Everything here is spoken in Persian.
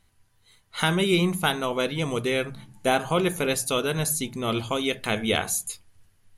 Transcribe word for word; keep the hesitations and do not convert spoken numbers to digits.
همهی این فناوری مدرن در حال فرستادن سیگنالهای قوی است.